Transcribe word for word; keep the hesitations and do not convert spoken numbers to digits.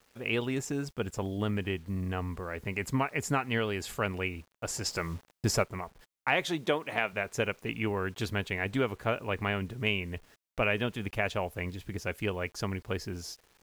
aliases, but it's a limited number. I think it's my, it's not nearly as friendly a system to set them up. I actually don't have that setup that you were just mentioning. I do have a like my own domain, but I don't do the catch-all thing just because I feel like so many places